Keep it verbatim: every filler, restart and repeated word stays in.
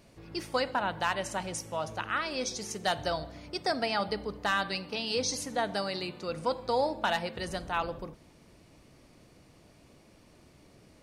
E foi para dar essa resposta a este cidadão e também ao deputado em quem este cidadão eleitor votou para representá-lo por